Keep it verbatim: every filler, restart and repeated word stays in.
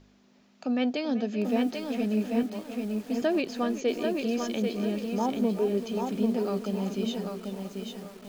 Commenting on the revamped training framework, Mister Ritz once said it gives engineers more mobility within the organisation.